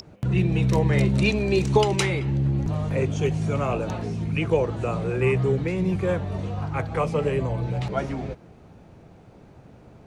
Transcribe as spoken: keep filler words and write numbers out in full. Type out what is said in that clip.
Dimmi com'è, dimmi com'è! È eccezionale, ricorda le domeniche a casa delle nonne.